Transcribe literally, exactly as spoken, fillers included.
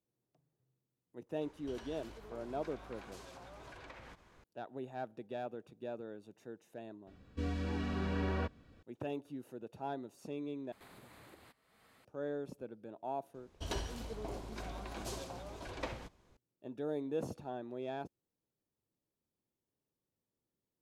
We thank you again for another privilege that we have to gather together as a church family. We thank you for the time of singing, that prayers that have been offered. And during this time, we ask